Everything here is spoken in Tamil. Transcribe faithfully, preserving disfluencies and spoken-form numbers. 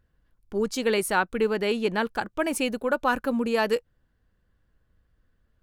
பூச்சிகளை சாப்பிடுவதை என்னால் கற்பனை செய்து கூட பார்க்க முடியாது.